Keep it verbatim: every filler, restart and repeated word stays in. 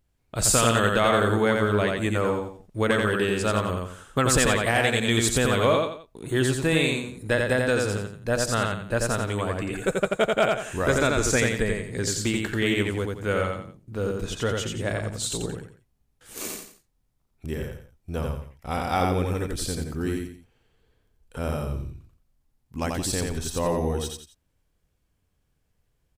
a son or a daughter, or whoever, like, you know, whatever it is, I don't know. But I'm saying, like, adding a new spin, like, oh, here's the thing, that that doesn't, that's not, that's not a new idea. Right. That's not the same thing as being creative with the, the, the structure you have of the story. Yeah, no, I, I one hundred percent agree. Um, like you're saying with the Star Wars,